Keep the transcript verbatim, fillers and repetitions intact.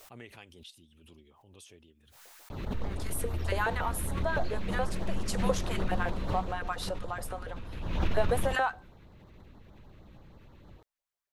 Amerikan gençliği gibi duruyor. Onu da söyleyebilirim. Kesinlikle. Yani aslında birazcık da içi boş kelimeler kullanmaya başladılar sanırım. Mesela